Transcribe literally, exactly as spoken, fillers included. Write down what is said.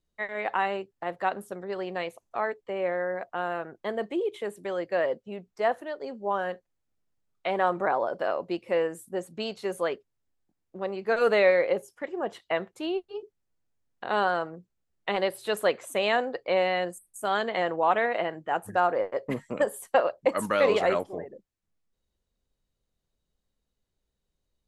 I I've gotten some really nice art there, um, and the beach is really good. You definitely want an umbrella though, because this beach is like, when you go there, it's pretty much empty, um, and it's just like sand and sun and water, and that's about it. So it's Umbrellas pretty isolated. Helpful.